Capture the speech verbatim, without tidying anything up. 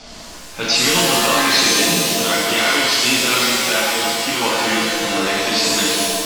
Het gemiddelde Belgische gezin verbruikt jaarlijks drieduizend vijfhonderd kilowattuur aan elektrische energie.